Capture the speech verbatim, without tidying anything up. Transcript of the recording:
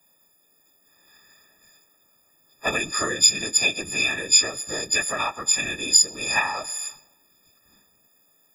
I would encourage you to take advantage of the different opportunities that we have